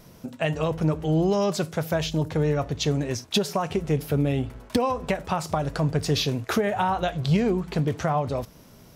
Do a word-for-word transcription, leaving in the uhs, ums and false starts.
and open up loads of professional career opportunities, just like it did for me. Don't get passed by the competition. Create art that you can be proud of.